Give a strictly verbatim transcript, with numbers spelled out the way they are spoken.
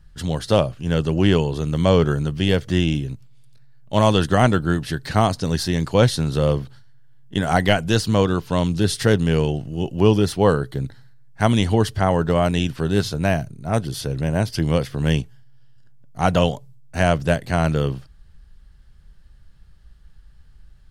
there's more stuff. You know, the wheels and the motor and the V F D. And on all those grinder groups, you're constantly seeing questions of, you know, I got this motor from this treadmill. W- will this work? And how many horsepower do I need for this and that? And I just said, man, that's too much for me. I don't have that kind of